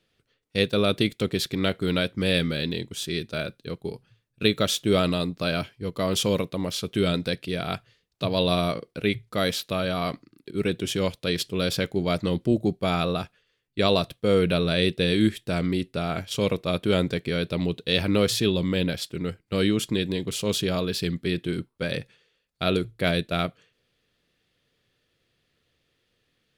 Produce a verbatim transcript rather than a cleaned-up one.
heitellään TikTokissakin näkyy näitä meemejä niin kuin siitä, että joku rikas työnantaja, joka on sortamassa työntekijää, tavallaan rikkaista ja yritysjohtajista tulee se kuva, että ne on puku päällä, jalat pöydällä, ei tee yhtään mitään, sortaa työntekijöitä, mutta eihän ne olisi silloin menestynyt. Ne on just niitä niin kuin sosiaalisimpia tyyppejä, älykkäitä.